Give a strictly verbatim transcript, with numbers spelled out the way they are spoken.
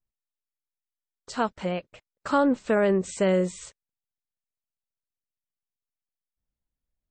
Topic: Conferences.